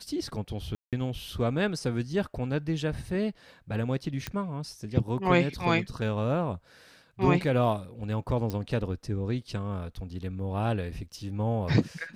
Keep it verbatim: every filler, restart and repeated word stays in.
justice, quand on se dénonce soi-même, ça veut dire qu'on a déjà fait bah, la moitié du chemin, hein, c'est-à-dire reconnaître oui, oui. notre erreur. Donc, oui. alors, on est encore dans un cadre théorique, hein, ton dilemme moral, effectivement,